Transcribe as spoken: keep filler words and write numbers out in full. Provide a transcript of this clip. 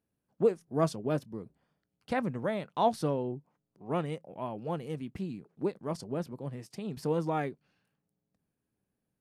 with Russell Westbrook. Kevin Durant also run it, uh, won an M V P with Russell Westbrook on his team. So it's like